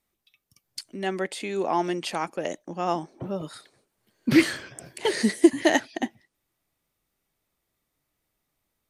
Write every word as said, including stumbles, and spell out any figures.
Number two, almond chocolate. Well, ugh.